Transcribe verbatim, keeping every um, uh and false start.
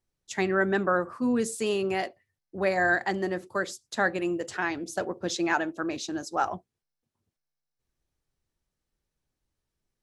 trying to remember who is seeing it where, and then of course, targeting the times that we're pushing out information as well.